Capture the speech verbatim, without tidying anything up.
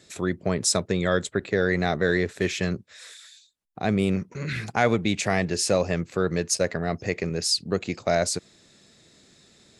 three point something yards per carry, not very efficient. I mean, I would be trying to sell him for a mid second round pick in this rookie class.